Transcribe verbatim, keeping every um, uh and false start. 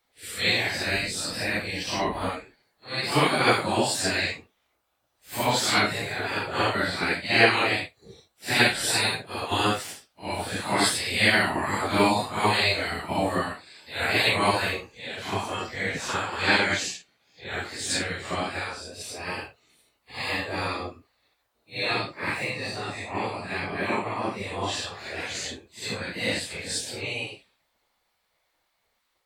Fear today is so therapy a short one. When we talk about goals today, folks start thinking about numbers like, yeah, money, ten percent a month over the course of the year, or on a goal rolling, or over, you know, any rolling, you know, twelve month period of time on average, you know, considering twelve thousand this and that. And, um, you know, I think there's nothing wrong with that, but I don't know what the emotional connection to it is, because to me,